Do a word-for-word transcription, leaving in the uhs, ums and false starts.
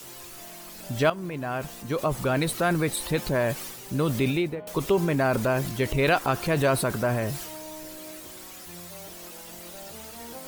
ਜਮ ਮੀਨਾਰ, ਜੋ ਅਫ਼ਗ਼ਾਨਿਸਤਾਨ ਵਿੱਚ ਸਥਿਤ ਹੈ, ਨੂੰ ਦਿੱਲੀ ਦੇ ਕੁਤੁਬ ਮੀਨਾਰ ਦਾ ਜਠੇਰਾ ਆਖਿਆ ਜਾ ਸਕਦਾ ਹੈ।